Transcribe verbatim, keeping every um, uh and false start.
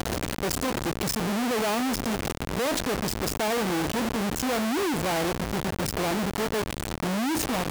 postopki, ki so bili v javnosti večkrat izpostavljeni, kjer policija ni izvajala takih preiskovanja ukrepov, nismo